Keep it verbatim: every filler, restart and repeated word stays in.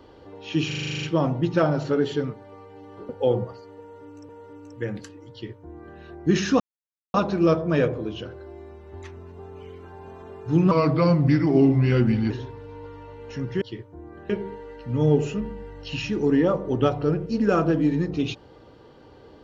şişman bir tane sarışın olmaz. Benzi iki. Ve şu hatırlatma yapılacak. Bunlardan biri olmayabilir. Çünkü ki ne olsun? Kişi oraya odaklanıp illa da birini teşvik